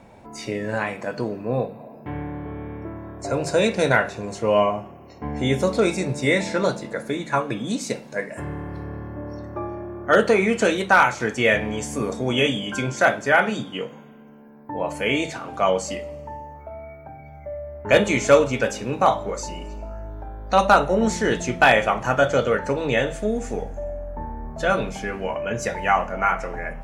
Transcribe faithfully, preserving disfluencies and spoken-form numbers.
亲爱的杜牧，从崔推那儿听说，痞子最近结识了几个非常理想的人，而对于这一大事件，你似乎也已经善加利用，我非常高兴。根据收集的情报获悉，到办公室去拜访他的这对中年夫妇，正是我们想要的那种人。